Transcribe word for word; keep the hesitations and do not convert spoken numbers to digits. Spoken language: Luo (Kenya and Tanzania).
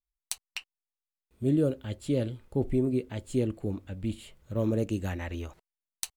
Milion achiel kopim gi achiel kuom abich romre gi gana ariyo.